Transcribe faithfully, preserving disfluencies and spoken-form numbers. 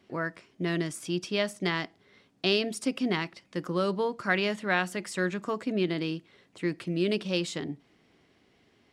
network, known as C T S Net, aims to connect the global cardiothoracic surgical community through communication,